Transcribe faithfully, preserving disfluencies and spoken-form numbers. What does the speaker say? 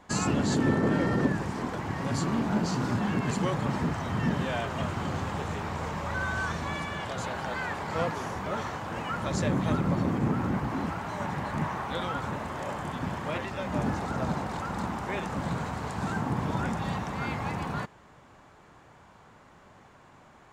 It's welcome. Yeah. I said I've had it behind. The other one. Where did that go? Really?